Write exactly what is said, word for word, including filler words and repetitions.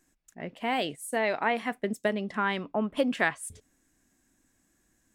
Okay, so I have been spending time on Pinterest.